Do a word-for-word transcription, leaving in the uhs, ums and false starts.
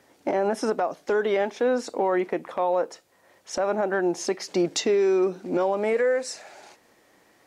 And this is about thirty inches, or you could call it seven hundred sixty-two millimeters.